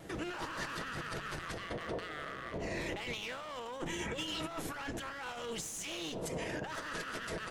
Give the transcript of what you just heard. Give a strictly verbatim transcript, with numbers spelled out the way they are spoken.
And you leave a front row seat.